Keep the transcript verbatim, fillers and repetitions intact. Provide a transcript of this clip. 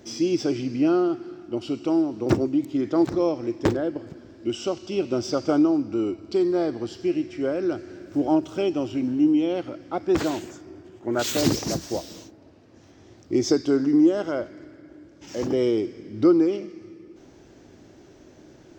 Ici, il s'agit bien, dans ce temps dont on dit qu'il est encore les ténèbres, de sortir d'un certain nombre de ténèbres spirituelles pour entrer dans une lumière apaisante qu'on appelle la foi. Et cette lumière, elle est donnée